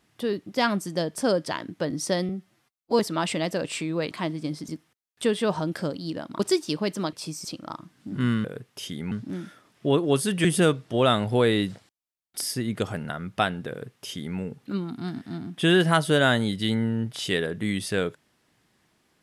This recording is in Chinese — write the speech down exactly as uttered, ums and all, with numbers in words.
就这样子的策展本身为什么要选在这个区位看这件事情，就就很可疑了嘛。我自己会这么其实情啦。嗯，题目，嗯，我我是觉得博览会是一个很难办的题目。嗯嗯嗯，就是他虽然已经写了绿色，